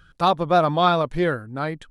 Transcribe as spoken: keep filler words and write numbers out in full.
Stop about a mile up here, Knight.